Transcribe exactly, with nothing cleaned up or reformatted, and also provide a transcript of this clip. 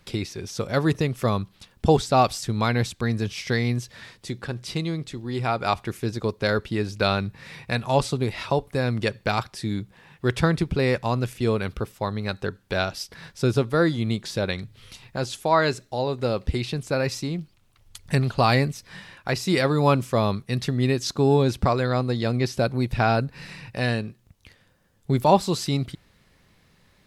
cases. So everything from post-ops to minor sprains and strains to continuing to rehab after physical therapy is done, and also to help them get back to return to play on the field and performing at their best. So it's a very unique setting. As far as all of the patients that I see and clients, I see everyone from intermediate school is probably around the youngest that we've had. And we've also seen people